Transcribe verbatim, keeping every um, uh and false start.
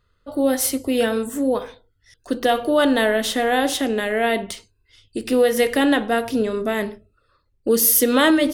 kuwa siku ya mvua. Kutakuwa na rasharasha na radi. Ikiwezekana baki nyumbani. Usimame